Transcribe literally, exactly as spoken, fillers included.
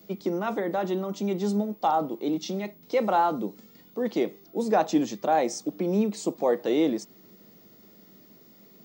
e que na verdade ele não tinha desmontado, ele tinha quebrado. Por quê? Os gatilhos de trás, o pininho que suporta eles,